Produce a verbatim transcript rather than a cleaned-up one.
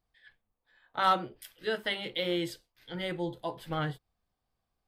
Um, the other thing is enabled optimized